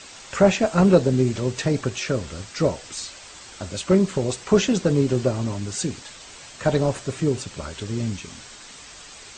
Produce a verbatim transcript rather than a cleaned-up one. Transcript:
Pressure under the needle tapered shoulder drops, and the spring force pushes the needle down on the seat, cutting off the fuel supply to the engine.